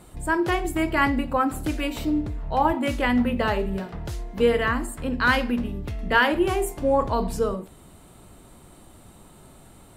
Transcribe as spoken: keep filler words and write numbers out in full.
Sometimes there can be constipation or there can be diarrhea, whereas in I B D, diarrhea is more observed.